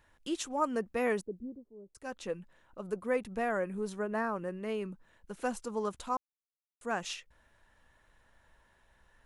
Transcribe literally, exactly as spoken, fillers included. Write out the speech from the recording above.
each one that bears the beautiful escutcheon of the great baron whose renown and name the festival of Tom fresh.